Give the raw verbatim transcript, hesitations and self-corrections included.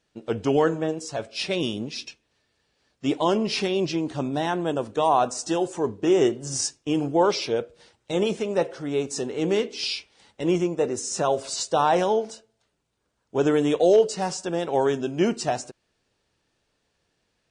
adornments have changed, the unchanging commandment of God still forbids in worship anything that creates an image, anything that is self-styled, whether in the Old Testament or in the New Testament.